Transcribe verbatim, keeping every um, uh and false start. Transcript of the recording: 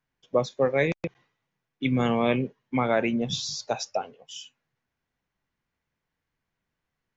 Carlos Vaz Ferreira y Manuel Magariños Castaños.